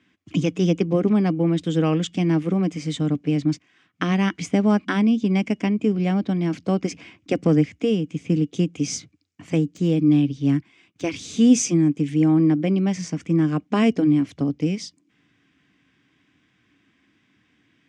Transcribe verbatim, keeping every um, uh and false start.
Γιατί, γιατί μπορούμε να μπούμε στους ρόλους και να βρούμε τις ισορροπίες μας. Άρα πιστεύω αν η γυναίκα κάνει τη δουλειά με τον εαυτό της και αποδεχτεί τη θηλυκή της θεϊκή ενέργεια και αρχίσει να τη βιώνει, να μπαίνει μέσα σε αυτή, να αγαπάει τον εαυτό της,